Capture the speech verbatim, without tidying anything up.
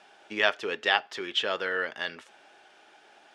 you have to adapt to each other and